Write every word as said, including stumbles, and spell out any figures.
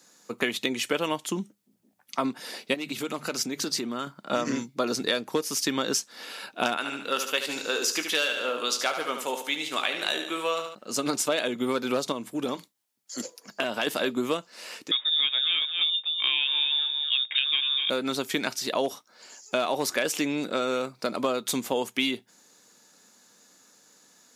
Okay, ich denke später noch zu. Um, Janik, ich würde noch gerade das nächste Thema, ähm, mhm. weil das ein eher ein kurzes Thema ist, äh, ansprechen. Äh, es gibt ja, äh, es gab ja beim VfB nicht nur einen Allgöwer, sondern zwei Allgöwer, denn du hast noch einen Bruder, äh, Ralf Allgöwer, der äh, neunzehnhundertvierundachtzig auch, äh, auch aus Geislingen, äh, dann aber zum VfB